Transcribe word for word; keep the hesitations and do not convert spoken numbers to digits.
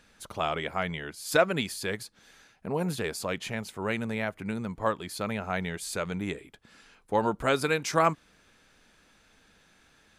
It's cloudy, a high near seventy-six. And Wednesday, a slight chance for rain in the afternoon, then partly sunny, a high near seventy-eight. Former President Trump